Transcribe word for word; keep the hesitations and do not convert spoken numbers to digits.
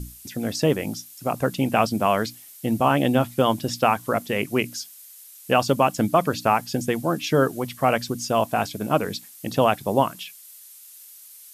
from their savings, it's about thirteen thousand dollars, in buying enough film to stock for up to eight weeks. They also bought some buffer stock since they weren't sure which products would sell faster than others until after the launch.